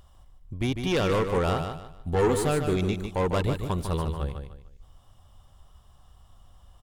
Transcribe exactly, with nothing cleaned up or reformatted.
B T আৰৰ পৰা বড়োচাৰ দৈনিক সৰ্বাধিক সঞ্চালন হয়।